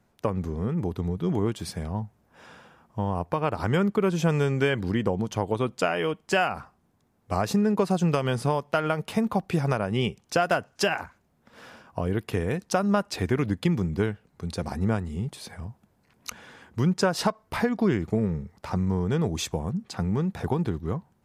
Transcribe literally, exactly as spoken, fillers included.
싶던 분 모두 모두 모여주세요. 어, 아빠가 라면 끓여주셨는데 물이 너무 적어서 짜요 짜. 맛있는 거 사준다면서 딸랑 캔커피 하나라니 짜다 짜. 어, 이렇게 짠맛 제대로 느낀 분들 문자 많이 많이 주세요. 문자 샵 팔구일공, 단문은 오십 원, 장문 백 원 들고요.